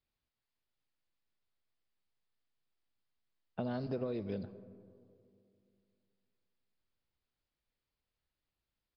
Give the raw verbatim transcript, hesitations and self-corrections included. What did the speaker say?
انا عندي راي هنا.